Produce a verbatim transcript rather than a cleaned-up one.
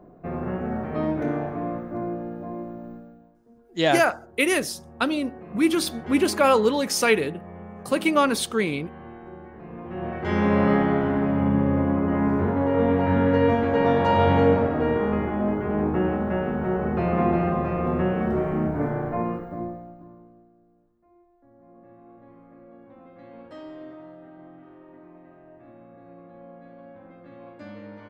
Yeah. Yeah, it is. I mean, we just we just got a little excited clicking on a screen.